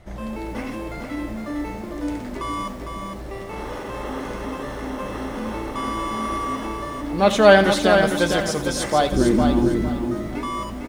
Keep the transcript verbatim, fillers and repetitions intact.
I'm not sure I understand the physics of the spike.